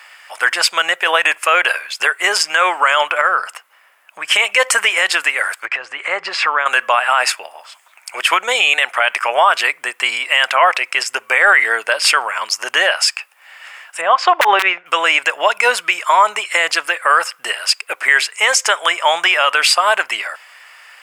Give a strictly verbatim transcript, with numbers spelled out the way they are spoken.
Well, they're just manipulated photos. There is no round Earth. We can't get to the edge of the Earth because the edge is surrounded by ice walls, which would mean, in practical logic, that the Antarctic is the barrier that surrounds the disk. They also believe, believe that what goes beyond the edge of the Earth disk appears instantly on the other side of the Earth.